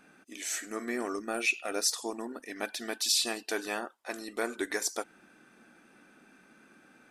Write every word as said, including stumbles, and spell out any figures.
Il fut nommé en hommage à l'astronome et mathématicien italien Annibale de Gaspari.